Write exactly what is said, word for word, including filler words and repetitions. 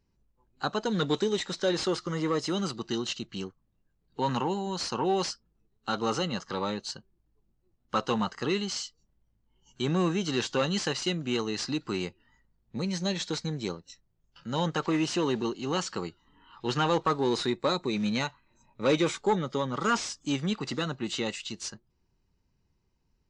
А потом на бутылочку стали соску надевать, и он из бутылочки пил. Он рос, рос, а глаза не открываются. Потом открылись, и мы увидели, что они совсем белые, слепые. Мы не знали, что с ним делать. Но он такой веселый был и ласковый, узнавал по голосу и папу, и меня. Войдешь в комнату, он раз, и вмиг у тебя на плече очутится.